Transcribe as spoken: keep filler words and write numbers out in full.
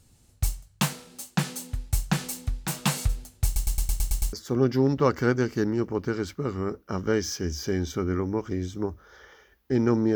Sono giunto a credere che il mio potere superiore avesse il senso dell'umorismo e non mi